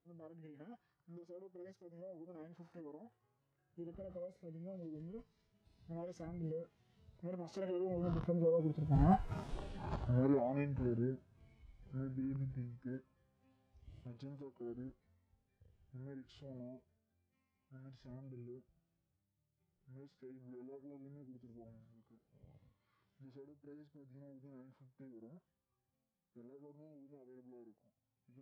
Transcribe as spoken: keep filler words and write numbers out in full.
வந்து மறந்துட்டீங்கன்னா இந்த side price பார்த்தீங்கன்னா உங்களுக்கு நைன் ஃபிஃப்டி வரும். இது இருக்கிற கலர்ஸ் பார்த்தீங்கன்னா உங்களுக்கு வந்து இந்த மாதிரி சாண்டில் இந்த மாதிரி மஸ்டர்ட் கலர் உங்களுக்கு டிஃப்ரெண்ட் கலராக கொடுத்துருப்பாங்க. இந்த மாதிரி ஆனியன் கலரு, இந்த மாதிரி பேபி பிங்க்கு, மெஜந்தா கலரு, இந்த மாதிரி ரிக்ஸோனா, இந்த மாதிரி சாண்டில், இந்த மாதிரி ஸ்கை ப்ளூ எல்லா கலர்லையுமே கொடுத்துருப்பாங்க உங்களுக்கு. இந்த சைடு ப்ரைஸ் பார்த்தீங்கன்னா உங்களுக்கு நைன் ஃபிஃப்டி வரும். எல்லா கலருமே உங்களுக்கு அவைலபிளாக இருக்கும்.